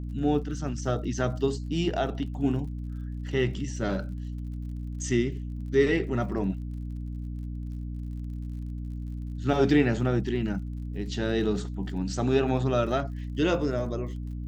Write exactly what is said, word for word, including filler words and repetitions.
Moltres, y Zapdos y Articuno G X, sí, de una promo. Es una vitrina, es una vitrina hecha de los Pokémon. Está muy hermoso, la verdad. Yo le voy a poner más valor.